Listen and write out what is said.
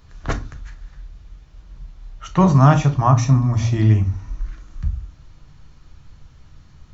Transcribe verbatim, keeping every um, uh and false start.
что значит максимум усилий